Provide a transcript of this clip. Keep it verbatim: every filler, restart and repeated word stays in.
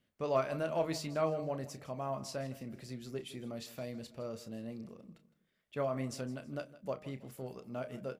But like, and then obviously no one wanted to come out and say anything because he was literally the most famous person in England. Do you know what I mean? So no, no, like people thought that no, that